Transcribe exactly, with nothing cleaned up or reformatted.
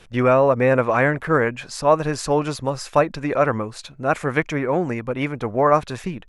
Buell, a man of iron courage, saw that his soldiers must fight to the uttermost, not for victory only, but even to ward off defeat.